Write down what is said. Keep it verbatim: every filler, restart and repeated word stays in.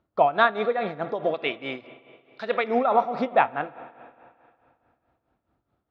ก่อนหน้านี้ก็ยังเห็นทำตัวปกติดีเขาจะไปรู้แล้วว่าเขาคิดแบบนั้น